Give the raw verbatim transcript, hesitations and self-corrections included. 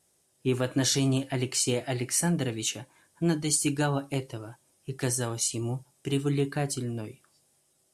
И в отношении Алексея Александровича она достигала этого и казалась ему привлекательной.